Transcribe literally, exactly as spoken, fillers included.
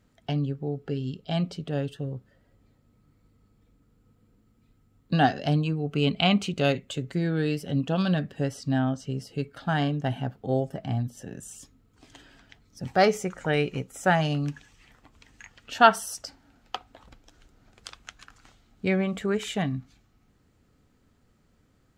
and you will be antidotal. No, and you will be an antidote to gurus and dominant personalities who claim they have all the answers. So basically it's saying trust your intuition.